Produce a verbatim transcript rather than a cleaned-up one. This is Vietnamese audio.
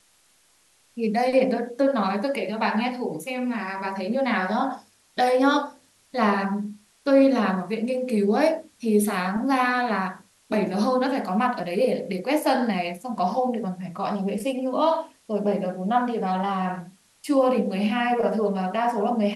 Thì đây để tôi tôi nói tôi kể cho bà nghe thử xem là bà thấy như nào nhá. Đây nhá, là tôi làm ở viện nghiên cứu ấy thì sáng ra là bảy giờ hơn đã phải có mặt ở đấy để để quét sân này, xong có hôm thì còn phải cọ nhà vệ sinh nữa, rồi bảy giờ bốn năm thì vào làm. Trưa thì mười hai giờ, thường là đa số là mười